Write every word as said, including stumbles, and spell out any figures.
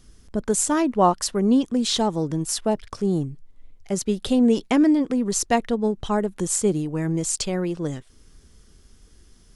But the sidewalks were neatly shoveled and swept clean, as became the eminently respectable part of the city where Miss Terry lived.